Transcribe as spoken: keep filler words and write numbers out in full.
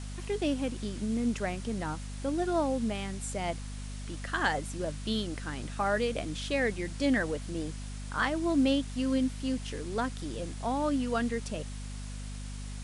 After they had eaten and drank enough, the little old man said, "Because you have been kind-hearted and shared your dinner with me, I will make you in future lucky in all you undertake."